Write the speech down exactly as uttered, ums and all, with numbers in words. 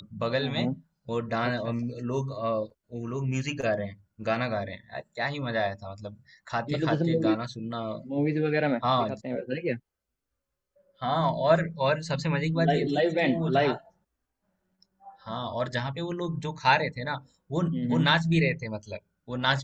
बगल में हम्म। वो डांस, अच्छा। लोग अ, वो लोग म्यूजिक गा रहे हैं, गाना गा रहे हैं यार, क्या ही मजा आया था मतलब, खाते मतलब जैसे खाते मूवीज, गाना सुनना। मूवीज वगैरह में हाँ दिखाते हैं वैसा है क्या? हाँ, और और सबसे मजे की बात ये लाइव थी लाइव कि जो बैंड वो लाइव। जहाँ, हाँ, और जहाँ पे वो लोग जो खा रहे थे ना, वो वो हम्म। नाच भी रहे थे मतलब, वो नाच